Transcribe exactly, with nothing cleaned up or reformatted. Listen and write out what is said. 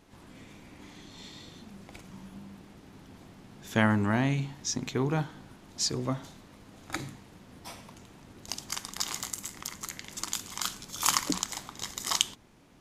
Farron Ray, St Kilda, silver.